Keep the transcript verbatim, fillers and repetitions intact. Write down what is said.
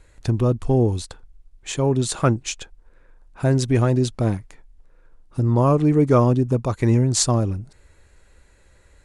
Then Blood paused, shoulders hunched, hands behind his back, and mildly regarded the buccaneer in silence.